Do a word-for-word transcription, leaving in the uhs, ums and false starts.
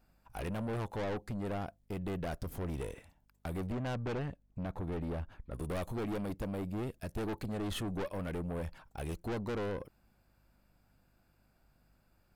Arĩ na mwĩhoko wa gũkinyĩra ĩndĩ ndatũbũrire. Agĩthiĩ na mbere na kugeria, na thutha wa kugeria maita maingĩ ategũkinyĩra icungwa ona rĩmwe, agĩkua ngoro